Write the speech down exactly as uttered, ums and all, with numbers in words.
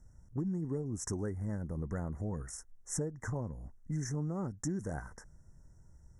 When they rose to lay hand on the brown horse, said Connell, "You shall not do that."